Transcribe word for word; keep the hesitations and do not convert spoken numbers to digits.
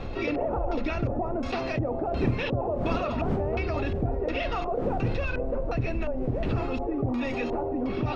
Got up on the fuck at your cousin. I'm a baller blocker, ain't no discussion. I'm gonna try to cut it just like an onion. I don't see you niggas, I see you